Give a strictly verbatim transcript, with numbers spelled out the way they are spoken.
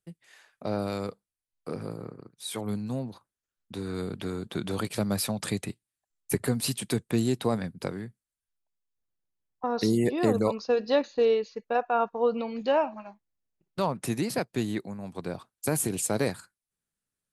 euh, euh, sur le nombre de, de, de, de réclamations traitées. C'est comme si tu te payais toi-même, t'as vu? Ah, c'est Et, et dur. là, Donc ça veut dire que c'est c'est pas par rapport au nombre d'heures, voilà. non, t'es déjà payé au nombre d'heures. Ça, c'est le salaire.